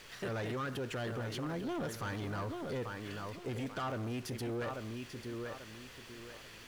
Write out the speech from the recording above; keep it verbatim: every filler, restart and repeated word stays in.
They're like, you want to do a drag brunch? I'm like, yeah, that's fine. You know, it, if you thought of me to do it,